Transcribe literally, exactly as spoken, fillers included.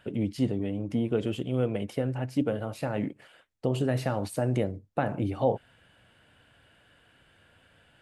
雨季的原因。第一个就是因为每天它基本上下雨都是在下午三点半以后。